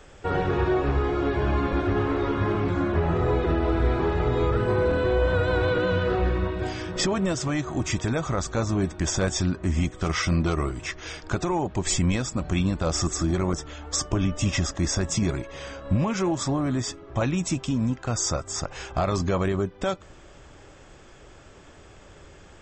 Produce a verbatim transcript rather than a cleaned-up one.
Сегодня о своих учителях рассказывает писатель Виктор Шендерович, которого повсеместно принято ассоциировать с политической сатирой. Мы же условились политики не касаться, а разговаривать так,